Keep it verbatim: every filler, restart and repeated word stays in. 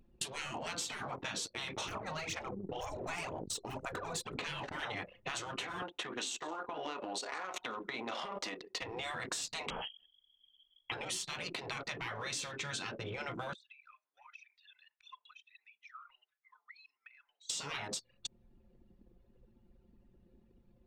Well, let's start with this. A population of blue whales off the coast of California has returned to historical levels after being hunted to near extinction. A new study conducted by researchers at the University of Washington and published in the journal Marine Mammal Science